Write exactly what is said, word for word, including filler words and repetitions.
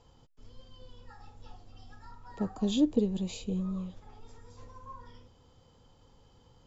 покажи превращение